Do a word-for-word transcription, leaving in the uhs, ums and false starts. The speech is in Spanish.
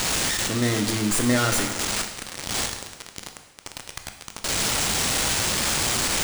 se me, se me hace.